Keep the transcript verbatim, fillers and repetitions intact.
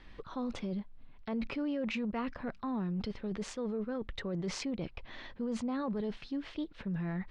halted, and Kuyo drew back her arm to throw the silver rope toward the Sudic, who was now but a few feet from her,